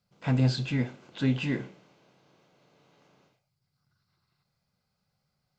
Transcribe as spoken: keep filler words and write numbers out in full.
看电视剧、追剧。